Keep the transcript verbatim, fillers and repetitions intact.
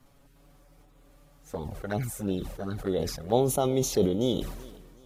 そうフランスにななふぐらいした。モン・サン・ミッシェルに